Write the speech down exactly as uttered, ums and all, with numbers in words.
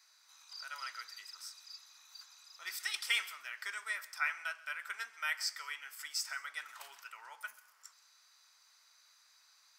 I don't want to go into details. But if they came from there, couldn't we have timed that better? Couldn't Max go in and freeze time again and hold the door open?